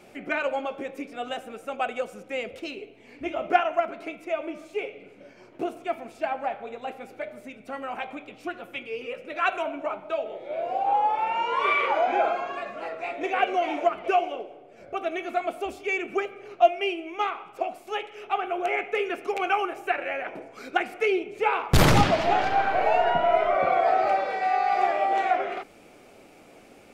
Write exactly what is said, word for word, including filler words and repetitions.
You battle, I'm up here teaching a lesson to somebody else's damn kid. Nigga, a battle rapper can't tell me shit. Pussy, I'm from Chirac, where your life expectancy determined on how quick your trigger finger is. Nigga, I normally rock Dolo. Nigga, nigga, I normally rock Dolo. But the niggas I'm associated with, a mean mob. Talk slick, I'ma know everything that's going on inside of that apple. Like Steve Jobs. I'm a